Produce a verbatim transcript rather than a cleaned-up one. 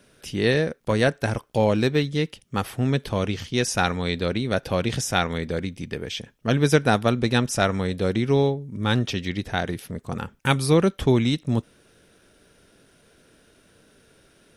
تیه باید در قالب یک مفهوم تاریخی سرمایه‌داری و تاریخ سرمایه‌داری دیده بشه. ولی بذارید اول بگم سرمایه‌داری رو من چجوری تعریف میکنم. ابزار تولید مت...